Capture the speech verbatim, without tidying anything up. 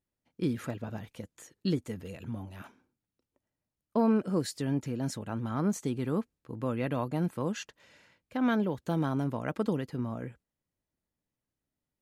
I själva verket lite väl många. Om hustrun till en sådan man stiger upp och börjar dagen först kan man låta mannen vara på dåligt humör.